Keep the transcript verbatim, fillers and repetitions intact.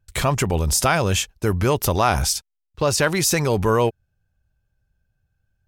Comfortable and stylish, they're built to last. Plus, every single Burrow